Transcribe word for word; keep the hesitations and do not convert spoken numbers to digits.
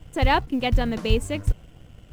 Set up and get done the basics.